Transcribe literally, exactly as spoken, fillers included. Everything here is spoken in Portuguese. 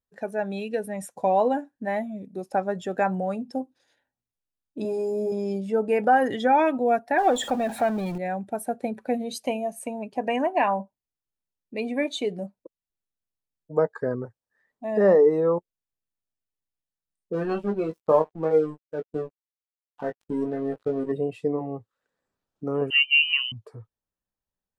Com as amigas na escola, né, gostava de jogar muito. E joguei ba jogo até hoje com a minha família, é um passatempo que a gente tem, assim, que é bem legal, bem divertido. Bacana. É, É. eu eu já joguei só, mas aqui aqui na minha família a gente não não joga muito.